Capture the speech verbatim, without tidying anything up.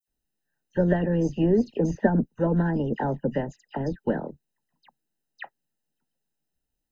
The letter is used in some Romani alphabets as well.